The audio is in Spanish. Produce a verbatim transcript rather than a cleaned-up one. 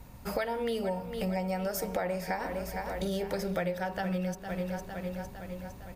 mejor amigo engañando a su pareja y pues su pareja también es pareja, pareja, pareja, pareja.